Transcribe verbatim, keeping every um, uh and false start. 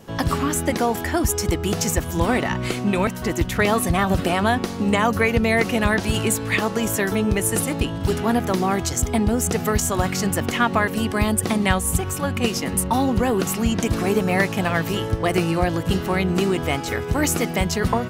Across the Gulf Coast to the beaches of Florida, north to the trails in Alabama, now Great American R V is proudly serving Mississippi with one of the largest and most diverse selections of top R V brands and now six locations. All roads lead to Great American R V. Whether you are looking for a new adventure, first adventure, or